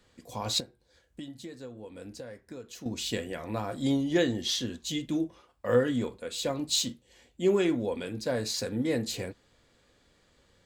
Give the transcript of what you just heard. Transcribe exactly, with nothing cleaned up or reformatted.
夸胜，并借着我们在各处显扬那因认识基督而有的香气，因为我们在神面前